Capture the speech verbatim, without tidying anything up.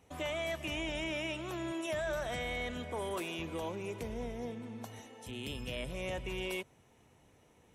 Khép kín nhớ em tôi gọi tên, chỉ nghe tiếng